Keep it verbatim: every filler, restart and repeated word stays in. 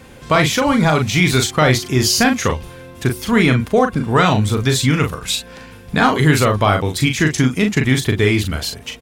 by showing how Jesus Christ is central to three important realms of this universe. Now here's our Bible teacher to introduce today's message.